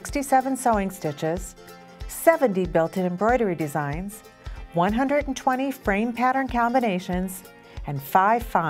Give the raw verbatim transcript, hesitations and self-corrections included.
sixty-seven sewing stitches, seventy built-in embroidery designs, one hundred twenty frame pattern combinations, and five fine